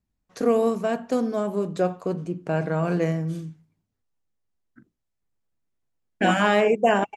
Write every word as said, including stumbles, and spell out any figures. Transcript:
Trovate un nuovo gioco di parole. Dai, dai.